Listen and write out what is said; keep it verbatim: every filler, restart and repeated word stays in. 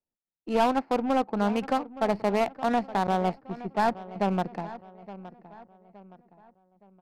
Hi ha una fórmula econòmica per a saber on està l'elasticitat del mercat.